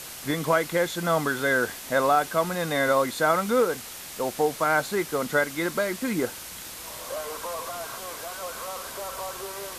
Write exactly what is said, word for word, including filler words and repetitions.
Didn't quite catch the numbers there. Had a lot coming in there though. You sounding good. Go four five six, gonna try to get it back to you.